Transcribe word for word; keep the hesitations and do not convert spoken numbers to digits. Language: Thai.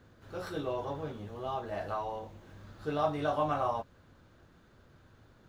ก็คือโลก็พูดอย่างนี้ทุกรอบแหละเราคือรอบนี้เราก็มารอ